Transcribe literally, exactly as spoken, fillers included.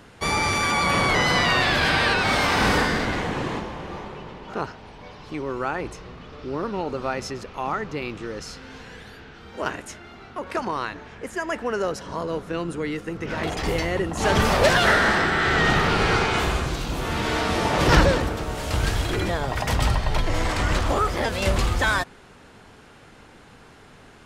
Huh, you were right. Wormhole devices are dangerous. What? Oh, come on. It's not like one of those hollow films where you think the guy's dead and suddenly... No. What have you done?